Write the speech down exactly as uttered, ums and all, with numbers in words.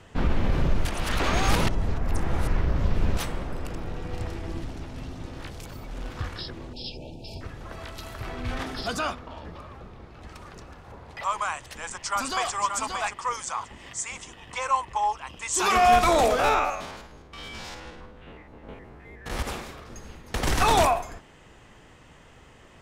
Nomad, there's a transmitter on top of that cruiser. See if you can get on board and disable it.